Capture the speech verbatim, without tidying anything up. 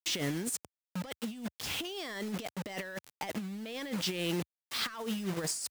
but you can get better at managing how you respond